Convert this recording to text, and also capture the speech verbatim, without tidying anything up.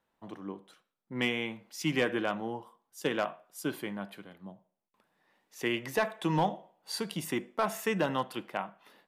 l'autre. Mais s'il y a de l'amour, cela se fait naturellement. C'est exactement ce qui s'est passé dans notre cas.